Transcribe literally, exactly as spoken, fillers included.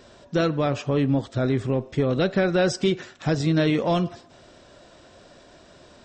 در بخش‌های مختلف را پیاده کرده است که هزینه آن